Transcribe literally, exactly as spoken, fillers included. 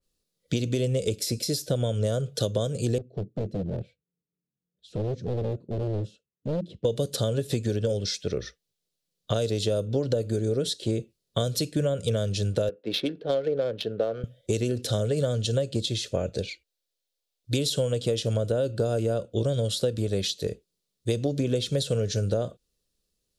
birbirini eksiksiz tamamlayan taban ile kubbe dener. Sonuç olarak Uranüs ilk baba tanrı figürünü oluşturur. Ayrıca burada görüyoruz ki Antik Yunan inancında dişil tanrı inancından eril tanrı inancına geçiş vardır. Bir sonraki aşamada Gaia Uranos'la birleşti ve bu birleşme sonucunda